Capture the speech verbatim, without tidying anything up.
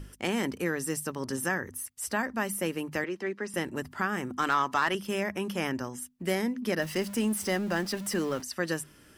and irresistible desserts. Start by saving thirty-three percent with Prime on all body care and candles. Then get a fifteen stem bunch of tulips for just